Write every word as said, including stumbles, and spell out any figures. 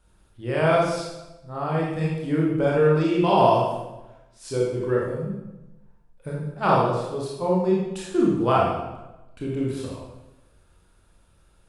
"Yes, I think you'd better leave off," said the Gryphon, and Alice was only too glad to do so.